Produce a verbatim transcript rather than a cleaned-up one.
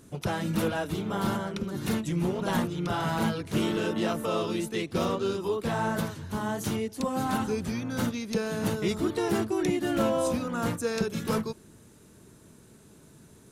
Montagne de la vie manne, du monde animal, crie le bien fort, use tes cordes vocales. Assieds-toi près d'une rivière, écoute le coulis de l'eau. Sur la terre, dis-toi qu'au